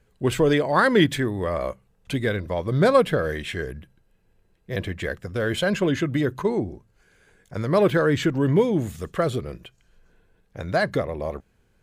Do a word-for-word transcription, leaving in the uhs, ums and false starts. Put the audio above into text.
was for the Army to uh, to get involved. The military should interject, that there essentially should be a coup, and the military should remove the president. And that got a lot of